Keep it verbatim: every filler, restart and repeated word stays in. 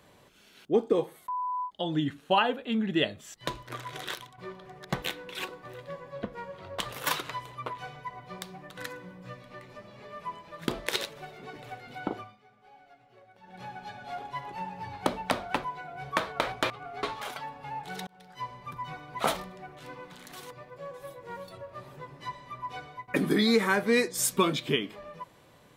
What the f? Only five ingredients. And there you have it, sponge cake.